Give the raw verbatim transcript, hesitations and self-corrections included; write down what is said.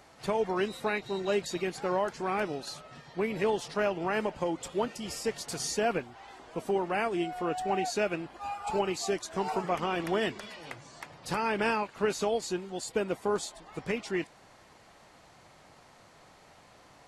October in Franklin Lakes against their arch rivals. Wayne Hills trailed Ramapo twenty-six to seven before rallying for a twenty-seven twenty-six come from behind win. Timeout. Chris Olson will spend the first, the Patriot